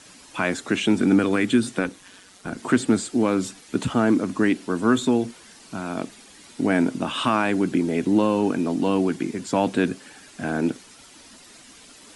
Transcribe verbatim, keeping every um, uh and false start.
pious Christians in the Middle Ages that uh, Christmas was the time of great reversal, uh, when the high would be made low and the low would be exalted, and